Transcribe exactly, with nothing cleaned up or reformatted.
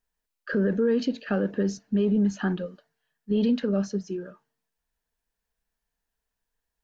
Calibrated calipers may be mishandled, leading to loss of zero.